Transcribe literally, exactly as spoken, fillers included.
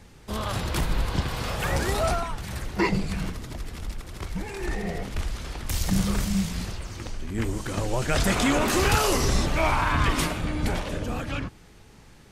優が我が敵を食らう。